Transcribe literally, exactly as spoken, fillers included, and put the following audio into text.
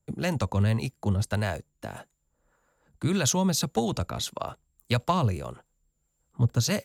lentokoneen ikkunasta näyttää. Kyllä Suomessa puuta kasvaa, ja paljon, mutta se